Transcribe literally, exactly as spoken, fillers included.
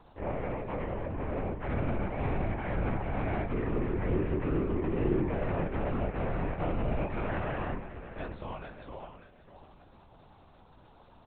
And so on and so on.